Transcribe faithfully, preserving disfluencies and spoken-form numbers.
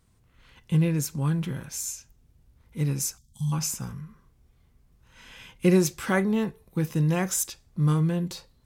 And it is wondrous. It is awesome. It is pregnant with the next moment